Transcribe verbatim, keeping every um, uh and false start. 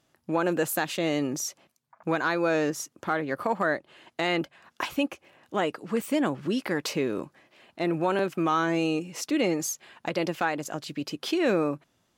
one of the sessions when I was part of your cohort. And I think like within a week or two, and one of my students identified as L G B T Q,